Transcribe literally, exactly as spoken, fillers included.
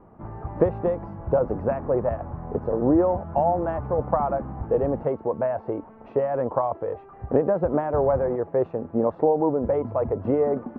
Fish Sticks does exactly that. It's a real, all-natural product that imitates what bass eat, shad and crawfish. And it doesn't matter whether you're fishing, you know, slow-moving baits like a jig,